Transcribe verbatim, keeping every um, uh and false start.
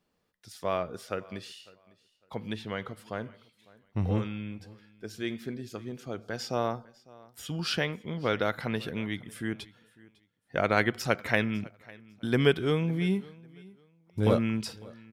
das war, ist halt nicht, kommt nicht in meinen Kopf rein. Mhm. Und deswegen finde ich es auf jeden Fall besser zuschenken, weil da kann ich irgendwie gefühlt, ja, da gibt es halt kein Limit irgendwie. Ja. Und